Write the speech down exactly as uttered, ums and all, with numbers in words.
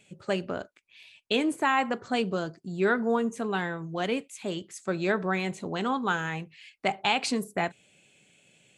playbook. Inside the playbook, you're going to learn what it takes for your brand to win online, the action steps